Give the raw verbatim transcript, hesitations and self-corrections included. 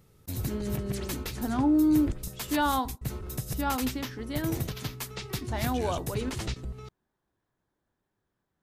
嗯，可能需要需要一些时间，反正我我因为。